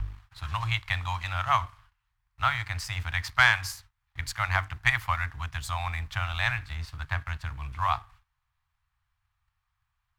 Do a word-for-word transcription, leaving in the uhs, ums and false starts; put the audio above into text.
So no heat can go in or out. Now you can see if it expands, it's going to have to pay for it with its own internal energy, so the temperature will drop.